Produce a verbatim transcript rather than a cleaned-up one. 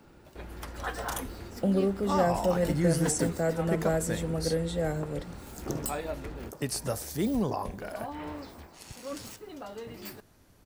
Um grupo de afro-americanos sentado na base de uma grande árvore. It's the thing longer.